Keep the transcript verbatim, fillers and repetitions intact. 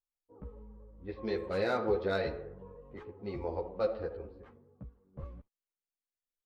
जिसमें बयां हो जाए कि कितनी मोहब्बत है तुमसे।